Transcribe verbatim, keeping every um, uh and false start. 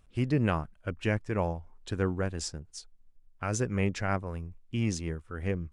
He did not object at all to their reticence, as it made traveling easier for him.